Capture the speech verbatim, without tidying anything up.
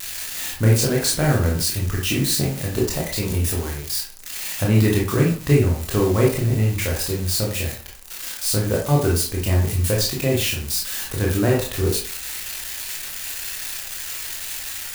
made some experiments in producing and detecting ether waves, and he did a great deal to awaken an interest in the subject, so that others began investigations that have led to its